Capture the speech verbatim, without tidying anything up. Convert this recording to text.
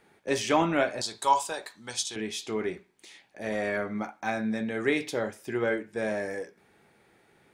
Its genre is a gothic mystery story, um, and the narrator throughout the